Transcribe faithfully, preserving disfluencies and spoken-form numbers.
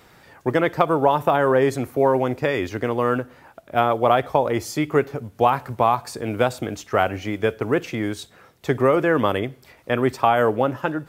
We're going to cover Roth I R As and four oh one Ks. You're going to learn uh, what I call a secret black box investment strategy that the rich use to grow their money and retire one hundred